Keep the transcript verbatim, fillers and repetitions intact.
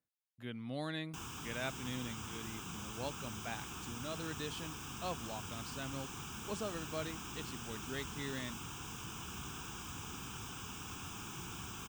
Good morning, good afternoon, and good evening. Welcome back to another edition of Locked On Seminoles. What's up, everybody? It's your boy Drake here, and